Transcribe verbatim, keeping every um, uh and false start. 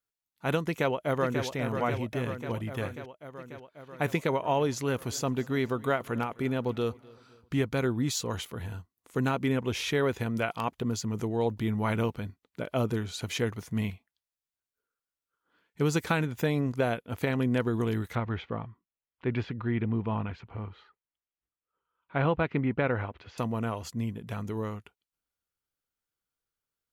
I don't think I will ever understand why he did what he did. I think I will always live with some degree of regret for not being able to be a better resource for him, for not being able to share with him that optimism of the world being wide open that others have shared with me. It was the kind of thing that a family never really recovers from. They just agree to move on, I suppose. I hope I can be better help to someone else needing it down the road.